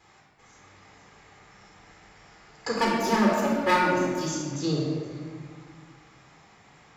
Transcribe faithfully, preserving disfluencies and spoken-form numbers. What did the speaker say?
как отделаться от данных за десять дней?